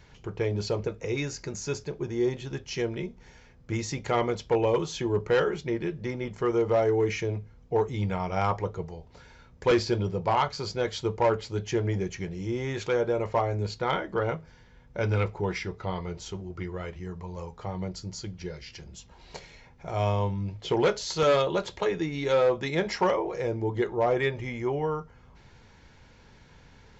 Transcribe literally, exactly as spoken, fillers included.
pertain to something. A is consistent with the age of the chimney. B, see comments below. C, repairs needed. D, need further evaluation. Or E, not applicable. Placed into the boxes next to the parts of the chimney that you can easily identify in this diagram. And then, of course, your comments will be right here below, comments and suggestions. Um, so let's uh, let's play the uh, the intro, and we'll get right into your